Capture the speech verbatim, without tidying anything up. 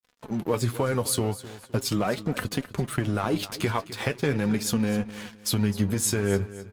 was ich vorher noch so als leichten Kritikpunkt vielleicht gehabt hätte, nämlich so eine, so eine gewisse